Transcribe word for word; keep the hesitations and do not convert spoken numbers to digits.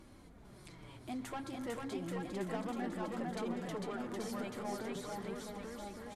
In twenty fifteen, your government will continue to work with stakeholders